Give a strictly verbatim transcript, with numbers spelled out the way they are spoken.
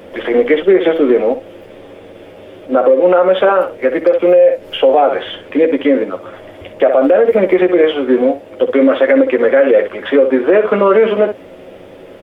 Τη τεχνική υπηρεσία του Δήμου να προβούν άμεσα, γιατί πέφτουν σοβάδες και είναι επικίνδυνο. Και απαντάνε οι τεχνικές υπηρεσίες του Δήμου, το οποίο μας έκανε και μεγάλη έκπληξη, ότι δεν γνωρίζουν